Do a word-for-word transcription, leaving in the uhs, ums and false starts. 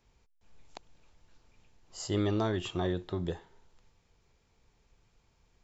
семенович на ютубе